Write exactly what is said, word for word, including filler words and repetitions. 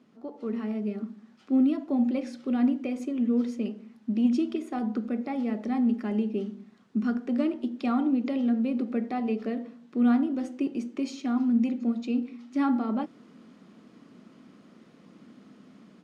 को उड़ाया गया। पूनिया कॉम्प्लेक्स पुरानी तहसील रोड से डीजे के साथ दुपट्टा यात्रा निकाली गई। भक्तगण इक्यावन मीटर लंबे दुपट्टा लेकर पुरानी बस्ती स्थित श्याम मंदिर पहुंचे, जहां बाबा